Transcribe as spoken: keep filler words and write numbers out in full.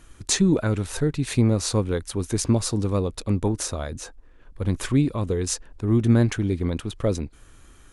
Two out of thirty female subjects was this muscle developed on both sides, but in three others the rudimentary ligament was present.